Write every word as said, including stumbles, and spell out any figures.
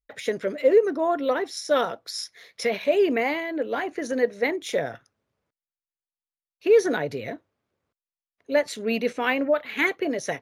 from, oh my God, life sucks, to, hey man, life is an adventure. Here's an idea. Let's redefine what happiness